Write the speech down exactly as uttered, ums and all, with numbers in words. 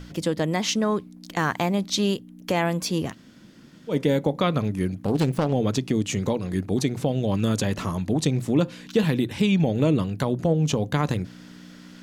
叫做 The National、uh, Energy Guarantee 嘅。嘅國家能源保證方案或者叫全國能源保證方案啦，就係、是、擔保政府咧一系列希望咧能夠幫助家庭